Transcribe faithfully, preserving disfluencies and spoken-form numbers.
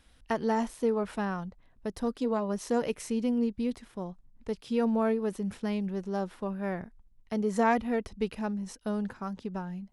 At last they were found, but Tokiwa was so exceedingly beautiful that Kiyomori was inflamed with love for her, and desired her to become his own concubine.